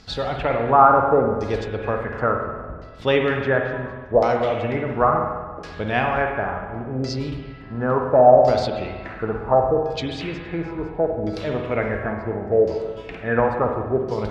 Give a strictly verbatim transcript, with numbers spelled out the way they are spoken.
So I've tried a lot of things to get to the perfect turkey. Flavor injections, dry rubs, and even brine. But now I have found an easy, no-fat recipe for the perfect, juiciest, tastiest turkey you've ever put on your Thanksgiving table. And it all starts with wishbone.